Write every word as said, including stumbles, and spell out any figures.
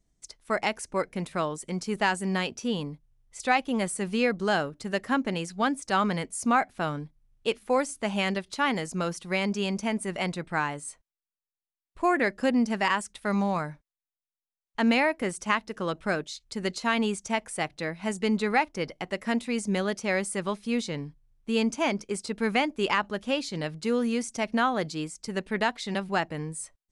for export controls in two thousand nineteen, striking a severe blow to the company's once dominant smartphone. It forced the hand of China's most R and D-intensive enterprise. Porter couldn't have asked for more. America's tactical approach to the Chinese tech sector has been directed at the country's military-civil fusion. The intent is to prevent the application of dual-use technologies to the production of weapons.